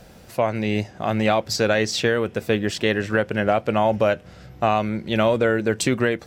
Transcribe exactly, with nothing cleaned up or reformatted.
on the on the opposite ice here with the figure skaters ripping it up and all, but um, you know, they're they're two great